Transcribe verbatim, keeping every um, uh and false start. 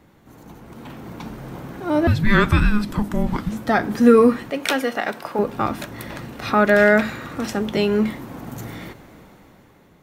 Oh, that's weird. I thought it was purple. It's dark blue. I think because there's like a coat of powder or something.